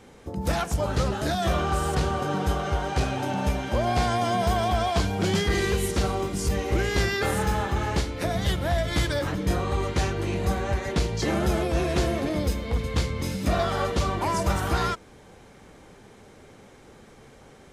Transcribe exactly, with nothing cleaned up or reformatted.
That's what love does. Oh, please don't say goodbye. Hey, baby. I know that we hurt each other. Love always finds.